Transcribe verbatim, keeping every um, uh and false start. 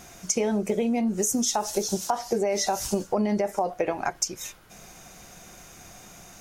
humanitären Gremien, wissenschaftlichen Fachgesellschaften und in der Fortbildung aktiv.